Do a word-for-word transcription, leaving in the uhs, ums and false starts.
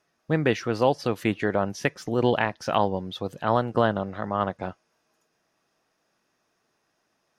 Wimbish was also featured on six Little Axe albums with Alan Glenn on harmonica.